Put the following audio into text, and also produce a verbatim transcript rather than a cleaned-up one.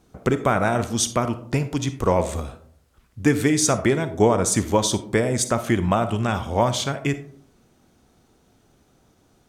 preparar-vos para o tempo de prova. Deveis saber agora se vosso pé está firmado na rocha eterna.